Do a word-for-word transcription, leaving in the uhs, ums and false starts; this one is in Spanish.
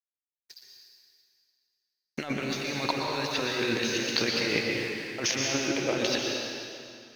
No, pero sí que me acuerdo de esto, del, del esto de que al final, al ser